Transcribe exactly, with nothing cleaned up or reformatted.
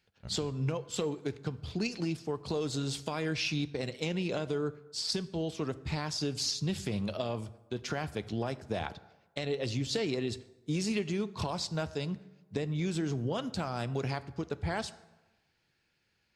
So no, so it completely forecloses fire sheep and any other simple sort of passive sniffing of the traffic like that. And it, as you say, it is easy to do, costs nothing. Then users one time would have to put the pass